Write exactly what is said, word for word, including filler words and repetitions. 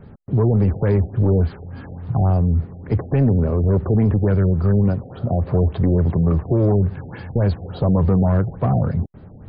we're going to be faced with um, extending those or putting together agreements uh, for us to be able to move forward, as some of them are expiring.